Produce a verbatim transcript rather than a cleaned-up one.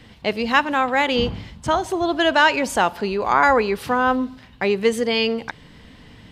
If you haven't already, tell us a little bit about yourself, who you are, where you're from, are you visiting?